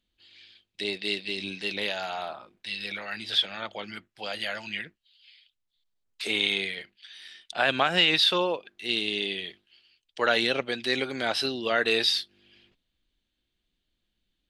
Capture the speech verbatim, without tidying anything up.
de, de, de, de la, de, de la organización a la cual me pueda llegar a unir. Eh, Además de eso, eh, por ahí de repente lo que me hace dudar es